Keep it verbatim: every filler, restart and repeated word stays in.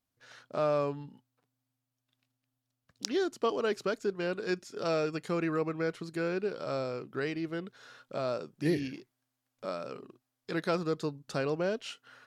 Um, yeah, it's about what I expected, man. It's uh, the Cody Roman match was good, uh, great even. Uh, the yeah. uh, Intercontinental title match